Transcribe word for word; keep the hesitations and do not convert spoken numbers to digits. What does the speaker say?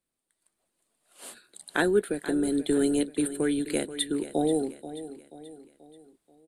I would recommend doing it before you get too old.